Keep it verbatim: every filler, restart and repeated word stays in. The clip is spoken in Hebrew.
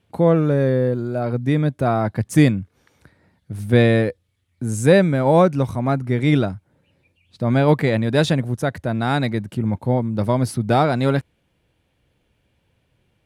הכל להרדים את הקצין. וזה מאוד לוחמת גרילה. שאתה אומר, אוקיי, אני יודע שאני קבוצה קטנה, נגד כאילו מקום, דבר מסודר, אני הולך